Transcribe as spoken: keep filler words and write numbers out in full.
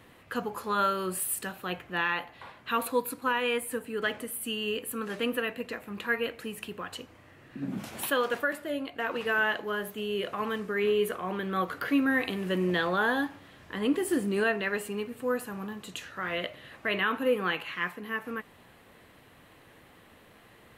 couple clothes, stuff like that. Household supplies. So if you would like to see some of the things that I picked up from Target, please keep watching. So the first thing that we got was the Almond Breeze Almond Milk Creamer in vanilla. I think this is new. I've never seen it before, so I wanted to try it. Right now I'm putting like half and half in my...